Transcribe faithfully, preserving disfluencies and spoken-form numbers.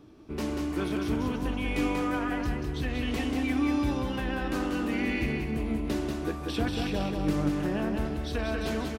There's a truth in your eyes saying you'll never leave me. The touch of your hand says you